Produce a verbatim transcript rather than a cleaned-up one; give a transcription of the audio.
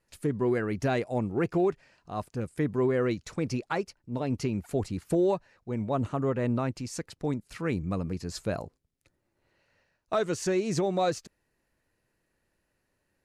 February Day on record after February twenty-eighth, nineteen forty-four, when one hundred ninety-six point three millimetres fell. Overseas, almost